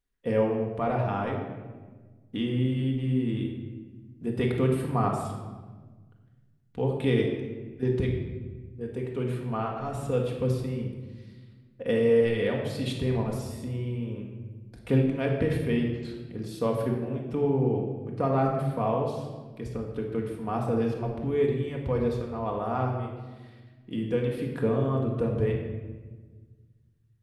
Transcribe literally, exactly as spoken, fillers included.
É o para-raio e detector de fumaça. Porque detec- detector de fumaça, tipo assim, é, é um sistema assim que ele não é perfeito. Ele sofre muito, muito alarme falso. Questão do detector de fumaça, às vezes uma poeirinha pode acionar o alarme e danificando também.